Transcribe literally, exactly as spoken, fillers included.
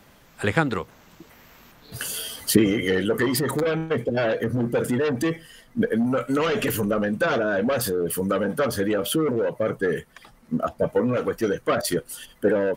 Alejandro. Sí, lo que dice Juan está, es muy pertinente. No, no hay que fundamentar, además, fundamentar sería absurdo, aparte, hasta por una cuestión de espacio. Pero